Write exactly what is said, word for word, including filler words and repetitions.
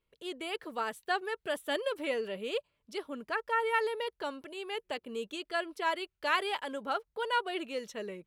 ई देखि वास्तवमे प्रसन्न भेल रही जे हुनका कार्यालयमे कम्पनीमे तकनीकी कर्मचारीक कार्य अनुभव कोना बढ़ि गेल छलैक।